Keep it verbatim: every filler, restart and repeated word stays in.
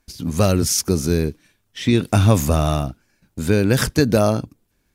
ולס כזה, שיר אהבה, ולך תדע,